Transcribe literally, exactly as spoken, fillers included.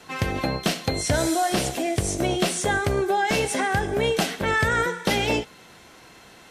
Some boys kiss me, some boys hug me, I think.